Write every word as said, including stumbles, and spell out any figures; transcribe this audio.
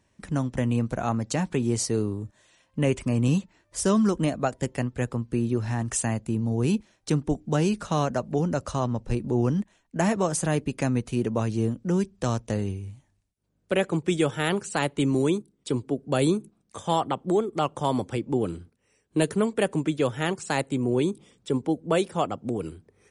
ក្នុងព្រះនាមព្រះអម្ចាស់ព្រះយេស៊ូវនៅថ្ងៃនេះសូមលោកអ្នកបាក់ទៅកាន់ព្រះគម្ពីរយូហានខ្សែទីមួយជំពូកបីខដប់បួនដល់ខម្ភៃបួនដែលបកស្រាយពីកម្មវិធីរបស់យើងដូចតទៅព្រះគម្ពីរយូហានខ្សែទីមួយជំពូកបីខដប់បួនដល់ខម្ភៃបួននៅក្នុងព្រះគម្ពីរយូហានខ្សែទីមួយជំពូកបីខដប់បួន